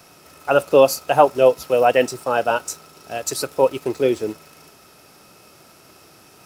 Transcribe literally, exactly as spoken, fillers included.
And of course, the help notes will identify that uh, to support your conclusion.